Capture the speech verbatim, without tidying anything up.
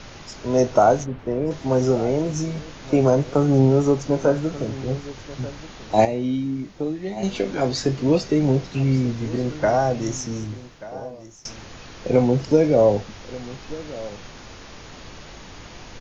metade do tempo, mais ou menos, e queimando com as meninas outras metade do tempo, né? Aí todo dia a gente jogava, eu sempre gostei muito de, de brincar desse. Era muito legal.